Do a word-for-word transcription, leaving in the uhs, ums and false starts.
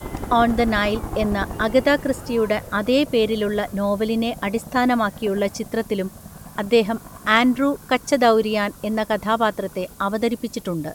On the Nile എന്ന Agatha ക്രിസ്റ്റിയുടെ അതേ പേരിലുള്ള നോവലിനെ അടിസ്ഥാനമാക്കിയുള്ള ചിത്രത്തിലും അദ്ദേഹം ആൻഡ്രൂ കച്ചദൗരിയാൻ എന്ന കഥാപാത്രത്തെ അവതരിപ്പിച്ചിട്ടുണ്ട്.